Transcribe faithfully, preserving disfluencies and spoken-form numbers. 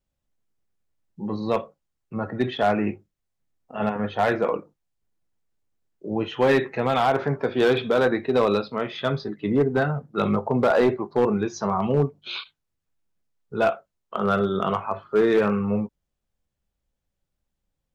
بالظبط. ما اكدبش عليك، انا مش عايز اقول. وشويه كمان، عارف انت في عيش بلدي كده ولا اسمه عيش شمس الكبير ده لما يكون بقى ايه في الفرن لسه معمول. لا، انا انا حرفيا